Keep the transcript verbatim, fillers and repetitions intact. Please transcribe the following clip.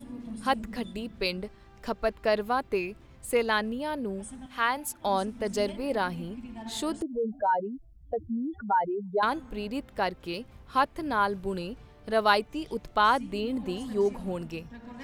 ਹੱਥਖੱਡੀ ਪਿੰਡ ਖਪਤਕਰਵਾਂ ਤੇ ਸੈਲਾਨੀਆਂ ਨੂੰ ਹੈਂਡਜ਼ ਆਨ ਤਜਰਬੇ ਰਾਹੀਂ ਸ਼ੁੱਧ ਬੁਣਕਾਰੀ ਤਕਨੀਕ ਬਾਰੇ ਗਿਆਨ ਪ੍ਰੇਰਿਤ ਕਰਕੇ ਹੱਥ ਨਾਲ ਬੁਣੇ ਰਵਾਇਤੀ ਉਤਪਾਦ ਦੇਣ ਦੇ ਯੋਗ ਹੋਣਗੇ।